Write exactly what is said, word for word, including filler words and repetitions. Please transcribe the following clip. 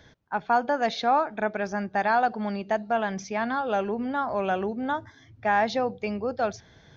A falta d'això, representarà la Comunitat Valenciana l'alumne o l'alumna que haja obtingut el